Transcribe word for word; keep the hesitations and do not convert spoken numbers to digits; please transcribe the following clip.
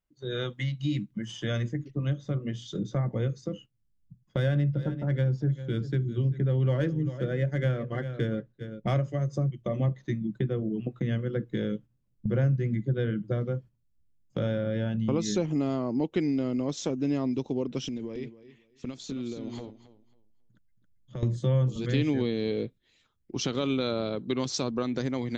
آه، بيجيب، مش يعني فكرة انه يخسر مش صعبة يخسر. فيعني انت خدت حاجة سيف سيف زون كده. ولو عايزني في اي حاجة معاك، آه، اعرف واحد صاحبي بتاع ماركتينج وكده، وممكن يعمل لك براندنج كده للبتاع ده. خلاص، فيعني احنا ممكن نوسع الدنيا عندكم برضه عشان نبقى ايه في نفس خلصان المحافظتين ماشي. و... وشغال، آه، بنوسع البراند ده هنا وهناك.